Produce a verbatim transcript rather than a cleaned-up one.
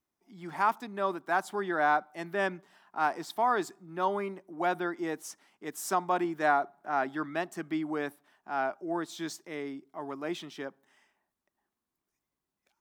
you have to know that that's where you're at. And then uh, as far as knowing whether it's it's somebody that uh, you're meant to be with uh, or it's just a, a relationship,